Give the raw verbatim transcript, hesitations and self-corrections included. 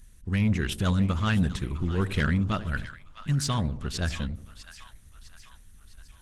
Rangers fell in behind the two who were carrying Butler in solemn procession.